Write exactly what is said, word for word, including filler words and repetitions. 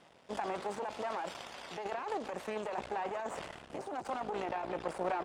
También pues de la pleamar, degrada el perfil de las playas y es una zona vulnerable por su gran